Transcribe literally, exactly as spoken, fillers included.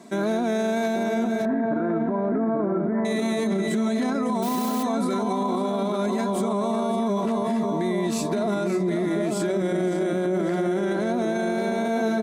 توی روزهای تو بیشتر میشه